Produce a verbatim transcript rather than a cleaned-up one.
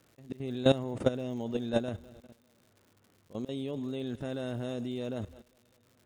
يهده الله فلا مضل له ومن يضلل فلا هادي له